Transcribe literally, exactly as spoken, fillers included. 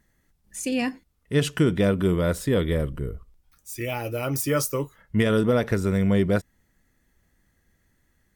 Szia! És Kő Gergővel. Szia, Gergő! Szia, Ádám! Sziasztok! Mielőtt belekezdenénk mai beszélgetésbe,